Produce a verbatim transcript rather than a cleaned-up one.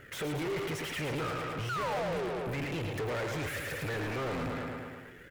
Som grekisk kvinna, jag vill inte vara gift med en man.